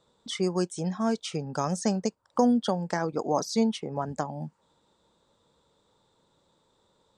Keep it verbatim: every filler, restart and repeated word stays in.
處會展開全港性的公眾教育和宣傳運動